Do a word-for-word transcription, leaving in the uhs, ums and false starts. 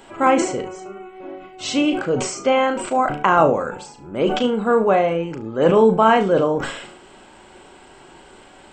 prices. She could stand for hours, making her way, little by little,